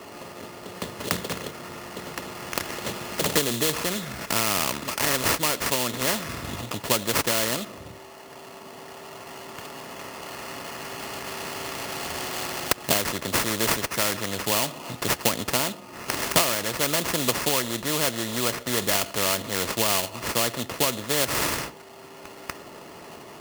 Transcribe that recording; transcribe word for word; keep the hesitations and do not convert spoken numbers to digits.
In addition, um, I have a smartphone here. You can plug this guy in. As you can see, this is charging as well at this point in time. Alright, as I mentioned before, you do have your U S B adapter on here as well. So I can plug this